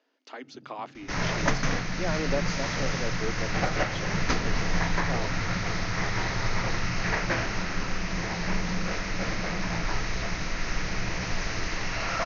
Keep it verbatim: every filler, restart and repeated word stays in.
types of coffee. Yeah, I mean, that's, that's one thing I've heard about these types of, um,